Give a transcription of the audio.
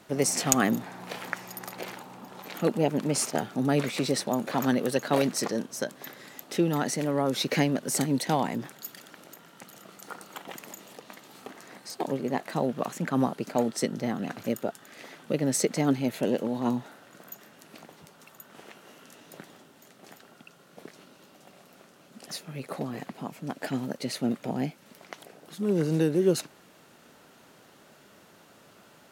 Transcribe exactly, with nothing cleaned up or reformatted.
for this time. Hope we haven't missed her, or maybe she just won't come and it was a coincidence that two nights in a row she came at the same time. It's not really that cold, but I think I might be cold sitting down out here, but we're going to sit down here for a little while. It's very quiet, apart from that car that just went by. Smooth, isn't it? It just